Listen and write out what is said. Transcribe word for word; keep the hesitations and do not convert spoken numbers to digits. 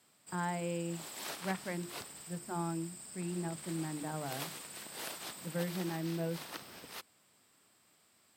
I referenced the song Free Nelson Mandela. The version I'm most